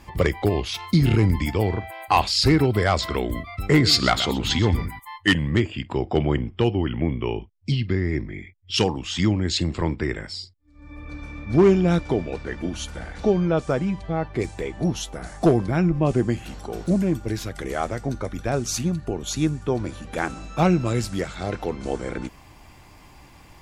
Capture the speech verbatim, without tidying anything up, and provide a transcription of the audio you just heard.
precoz y rendidor, Acero de Asgrow es la solución. En México como en todo el mundo, I B M, Soluciones sin Fronteras. Vuela como te gusta, con la tarifa que te gusta. Con Alma de México, una empresa creada con capital cien por ciento mexicano. Alma es viajar con modernidad.